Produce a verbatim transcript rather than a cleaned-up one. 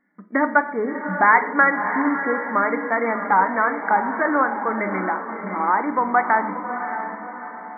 ಹುಟ್ಟುಹಬ್ಬಕ್ಕೆ Batman theme cake ಮಾಡಿರ್ತಾರೆ ಅಂತ ನಾನು ಕನಸಲ್ಲೂ ಅನ್ಕೊಂಡಿರ್ಲಿಲ್ಲ. ಭಾರಿ ಬೊಂಬಾಟಾಗಿತ್ತು.